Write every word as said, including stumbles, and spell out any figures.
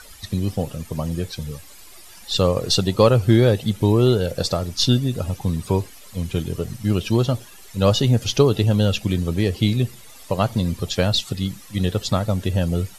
Det er en udfordring for mange virksomheder. Så, så det er godt at høre, at I både er startet tidligt og har kunnet få eventuelle nye ressourcer, men også ikke har forstået det her med at skulle involvere hele forretningen på tværs, fordi vi netop snakker om det her med